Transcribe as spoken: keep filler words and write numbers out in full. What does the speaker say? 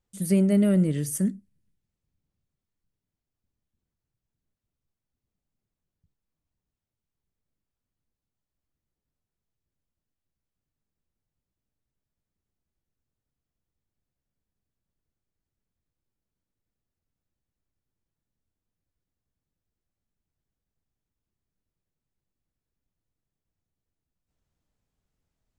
Düzeyinde ne önerirsin?